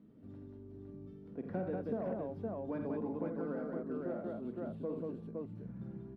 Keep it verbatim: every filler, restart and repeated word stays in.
The cut itself went a little quicker after the dress, which was supposed to.